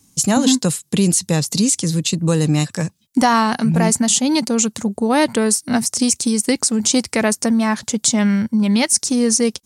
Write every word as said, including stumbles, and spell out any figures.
Объяснялось, mm-hmm. что, в принципе, австрийский звучит более мягко. Да, mm-hmm. произношение тоже другое. То есть австрийский язык звучит гораздо мягче, чем немецкий язык.